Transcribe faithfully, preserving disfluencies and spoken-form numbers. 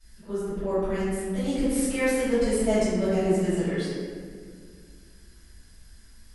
was the poor prince, that he could scarcely lift his head to look at his visitors.